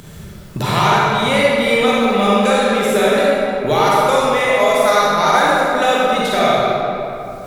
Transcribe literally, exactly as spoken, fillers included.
भारतीय टीमक मंगल मिशन वास्तव में असाधारण उपलब्धि छल।